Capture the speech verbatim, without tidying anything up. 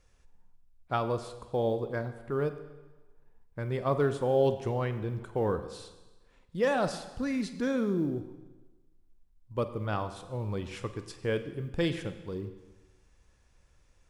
Alice called after it, and the others all joined in chorus. Yes, please do. But the mouse only shook its head impatiently.